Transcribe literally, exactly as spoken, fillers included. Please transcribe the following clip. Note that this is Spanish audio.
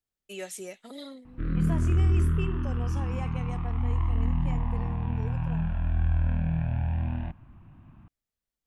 Y yo así de... Es así de distinto, no sabía que había tanta diferencia entre uno y otro.